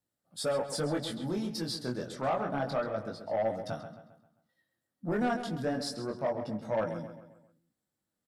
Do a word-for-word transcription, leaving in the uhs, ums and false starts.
So, so which leads us to this. Robert and I talk about this all the time. We're not convinced the Republican Party